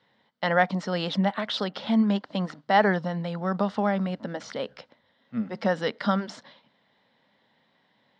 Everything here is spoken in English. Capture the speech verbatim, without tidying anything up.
and a reconciliation that actually can make things better than they were before I made the mistake. Hmm. Because it comes,